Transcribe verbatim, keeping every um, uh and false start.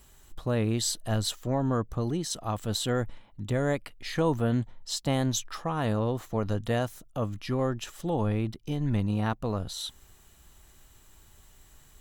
place as former police officer Derek Chauvin stands trial for the death of George Floyd in Minneapolis.